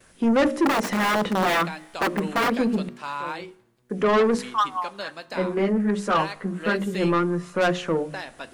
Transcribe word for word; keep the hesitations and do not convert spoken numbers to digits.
He lifted his hand to knock, but before he could, the door was flung open, and Min herself confronted him on the threshold.